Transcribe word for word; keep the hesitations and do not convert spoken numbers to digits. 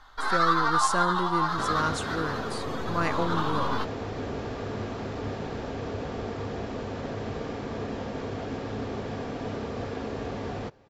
Failure resounded in his last words, my own will.